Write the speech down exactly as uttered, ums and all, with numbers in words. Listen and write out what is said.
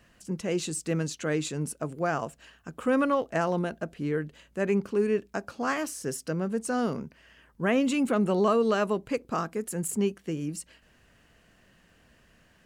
ostentatious demonstrations of wealth, a criminal element appeared that included a class system of its own, ranging from the low-level pickpockets and sneak thieves